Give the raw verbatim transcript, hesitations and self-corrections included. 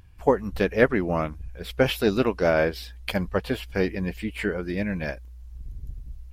important that everyone, especially little guys, can participate in the future of the Internet.